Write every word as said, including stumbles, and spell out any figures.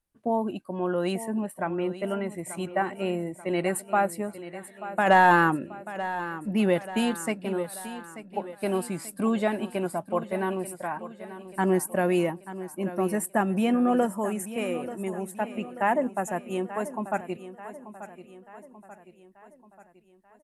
y como lo dices, nuestra mente lo necesita, eh, tener espacios para, para divertirse, que nos, que nos instruyan y que nos aporten a nuestra, a nuestra vida. Entonces, también uno de los hobbies que me gusta aplicar, el pasatiempo, es compartir.